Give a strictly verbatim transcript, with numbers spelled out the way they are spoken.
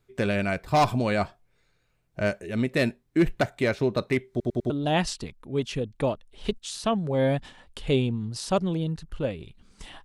kuvittelee näitä hahmoja, ja miten yhtäkkiä sulta tippuu elastic which had got hitched somewhere came suddenly into play.